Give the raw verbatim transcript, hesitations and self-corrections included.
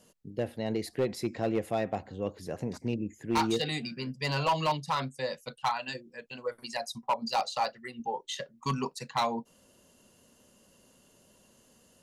Definitely, and it's great to see Kaliafai back as well, because I think it's nearly three Absolutely. years. Absolutely, it's been a long, long time for, for Cal. I, know, I don't know whether he's had some problems outside the ring, but good luck to Cal.